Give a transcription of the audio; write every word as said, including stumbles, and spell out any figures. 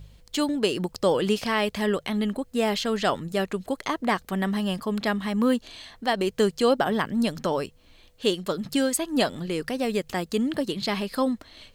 Trung bị buộc tội ly khai theo luật an ninh quốc gia sâu rộng do Trung Quốc áp đặt vào năm hai nghìn không trăm hai mươi và bị từ chối bảo lãnh nhận tội. Hiện vẫn chưa xác nhận liệu các giao dịch tài chính có diễn ra hay không.